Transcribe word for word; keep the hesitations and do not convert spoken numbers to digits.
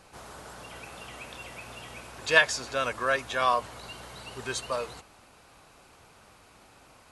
Jackson's done a great job with this boat.